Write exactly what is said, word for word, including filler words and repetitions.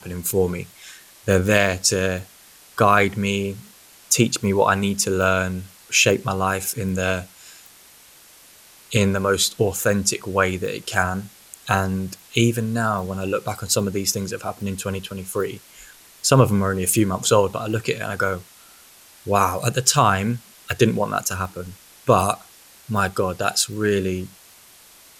happening for me. They're there to guide me, teach me what I need to learn, shape my life in the in the most authentic way that it can. And even now, when I look back on some of these things that have happened in twenty twenty-three, some of them are only a few months old, but I look at it and I go, wow, at the time, I didn't want that to happen. But my God, that's really